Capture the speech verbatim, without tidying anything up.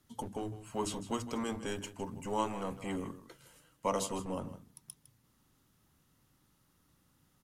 El horóscopo fue supuestamente hecho por Joan Napier para su hermano.